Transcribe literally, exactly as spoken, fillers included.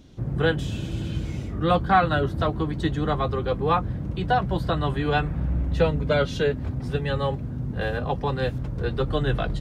wręcz lokalna, już całkowicie dziurawa droga była i tam postanowiłem ciąg dalszy z wymianą opony dokonywać.